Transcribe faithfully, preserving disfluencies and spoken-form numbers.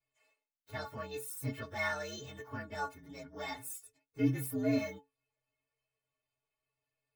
California's Central Valley, and the Corn Belt of the Midwest. Through this lens,